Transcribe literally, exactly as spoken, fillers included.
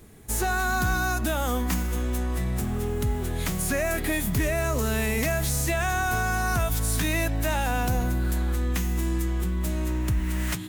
Садом церковь белая вся в цветах.